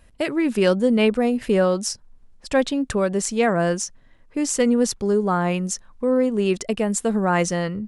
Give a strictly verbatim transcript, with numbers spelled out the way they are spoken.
It revealed the neighboring fields, stretching toward the Sierras, whose sinuous blue lines were relieved against the horizon.